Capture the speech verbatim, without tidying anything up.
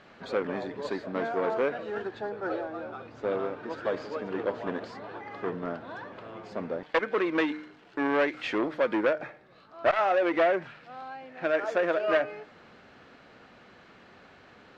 So many, as you can see from those guys there. You're in the chamber, yeah, yeah. So uh, this place is going to be off limits from uh, Sunday. Everybody meet Rachel, if I do that. Hi. Ah, there we go. Hi, nice hello, say hello there.